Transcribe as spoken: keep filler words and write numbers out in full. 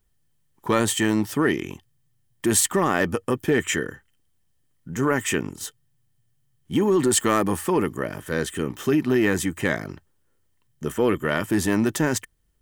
Question three. Describe a picture. Directions. You will describe a photograph as completely as you can. The photograph is in the test